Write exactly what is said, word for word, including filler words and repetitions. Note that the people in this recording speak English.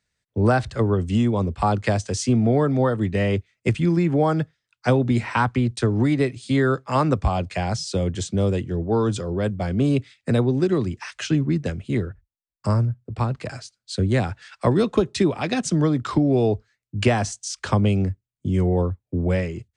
left a review on the podcast. I see more and more every day. If you leave one, I will be happy to read it here on the podcast. So just know that your words are read by me, and I will literally actually read them here on the podcast. So yeah, uh, real quick too, I got some really cool guests coming your way.